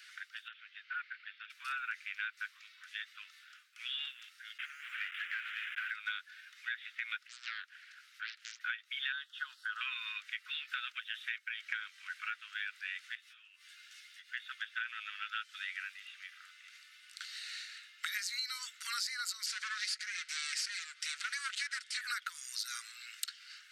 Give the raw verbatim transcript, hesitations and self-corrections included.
per questa società, per questa squadra che è nata con un progetto nuovo, più cercando di dare una, una sistemazione al bilancio, però che conta dopo c'è sempre il campo, il prato verde, e questo, e questo quest'anno non ha dato dei grandissimi frutti. Benesino, buonasera, sono Stefano Discreti. Senti, volevo chiederti una cosa.